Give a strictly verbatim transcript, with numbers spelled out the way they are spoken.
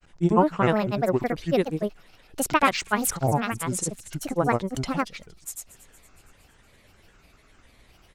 The Rock Island was repeatedly dispatched by his commanders to collect intelligence.